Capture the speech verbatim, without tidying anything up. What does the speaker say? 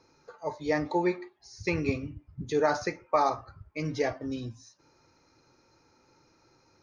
Of Yankovic singing "Jurassic Park" in Japanese.